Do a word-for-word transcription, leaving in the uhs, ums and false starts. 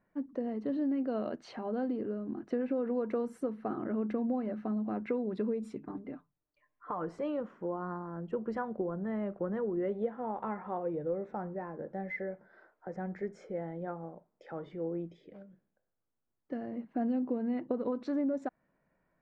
啊，对，就是那个桥的理论嘛，就是说如果周四放，然后周末也放的话，周五就会一起放掉。好幸福啊，就不像国内，国内五月一号、二号也都是放假的，但是好像之前要调休一天。对，反正国内我都我至今都想。